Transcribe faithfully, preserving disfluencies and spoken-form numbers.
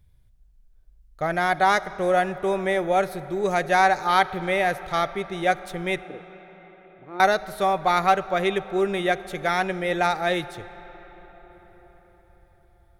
कनाडाक टोरंटोमे वर्ष दू हजार आठमे स्थापित यक्षमित्र, भारतसँ बाहर पहिल पूर्ण यक्षगान मेला अछि।